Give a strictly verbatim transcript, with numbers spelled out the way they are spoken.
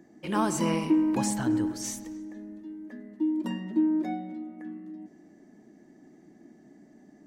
ناز بستان دوست.